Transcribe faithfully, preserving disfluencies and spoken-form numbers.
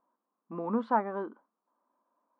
monosakkarid